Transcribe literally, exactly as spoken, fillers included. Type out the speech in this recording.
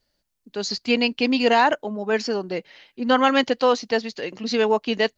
Entonces tienen que migrar o moverse donde, y normalmente todos, si te has visto, inclusive Walking Dead,